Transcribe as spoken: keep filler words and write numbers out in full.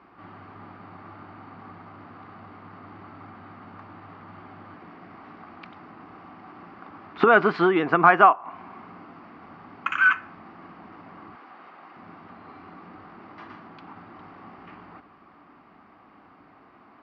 所有支持远程拍照。